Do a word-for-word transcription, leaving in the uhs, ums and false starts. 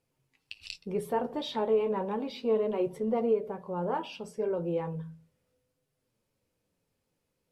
Gizarte sareen analisiaren aitzindarietakoa da soziologian.